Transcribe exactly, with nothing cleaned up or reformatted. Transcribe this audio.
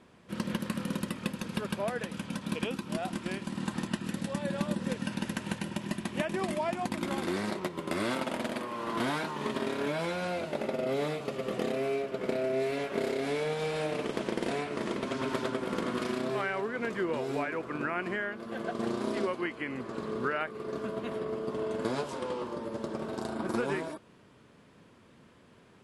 It's recording. It is? Yeah. Okay. Wide open. Yeah, do it wide open, Ron. Oh yeah, we're gonna do a wide open run here. See what we can wreck. It's a